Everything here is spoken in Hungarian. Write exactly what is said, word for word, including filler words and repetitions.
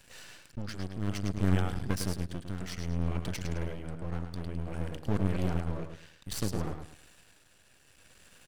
Most már másnapján beszélgető társaimmal, testvéreimmel, barátaimmal, Kornéliával és Szabóval.